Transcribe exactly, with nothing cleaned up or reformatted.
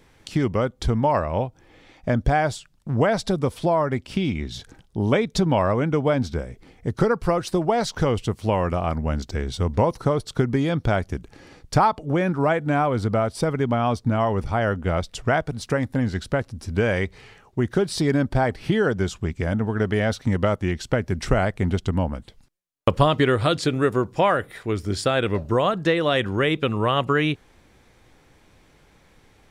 Cuba tomorrow and pass west of the Florida Keys late tomorrow into Wednesday. It could approach the west coast of Florida on Wednesday, so both coasts could be impacted. Top wind right now is about seventy miles an hour with higher gusts. Rapid strengthening is expected today. We could see an impact here this weekend, and we're going to be asking about the expected track in just a moment. A popular Hudson River park was the site of a broad daylight rape and robbery.